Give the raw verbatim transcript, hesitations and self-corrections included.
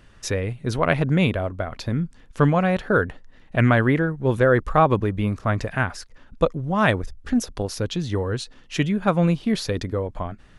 say, is what I had made out about him from what I had heard, and my reader will very probably be inclined to ask, but why, with principles such as yours, should you have only hearsay to go upon?